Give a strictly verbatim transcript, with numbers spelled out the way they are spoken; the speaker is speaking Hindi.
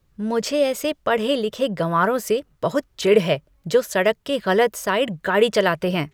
मुझे ऐसे पढ़े लिखे गँवारों से बहुत चिढ़ है जो सड़क के गलत साइड गाड़ी चलाते हैं।